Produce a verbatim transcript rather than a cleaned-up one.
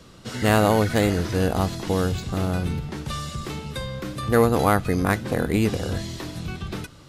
Now the only thing is that, of course, um, there wasn't Wireframe Mac there either.